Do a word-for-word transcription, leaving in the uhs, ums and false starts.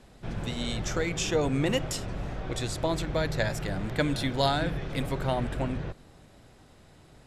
The Trade Show Minute, which is sponsored by Tascam, coming to you live, Infocom twenty.